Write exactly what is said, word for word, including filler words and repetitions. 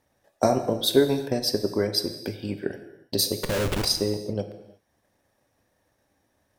I'm observing passive-aggressive behavior, the psychologist said in a